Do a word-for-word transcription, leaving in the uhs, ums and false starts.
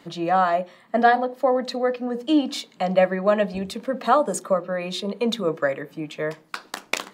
G I, and I look forward to working with each and every one of you to propel this corporation into a brighter future.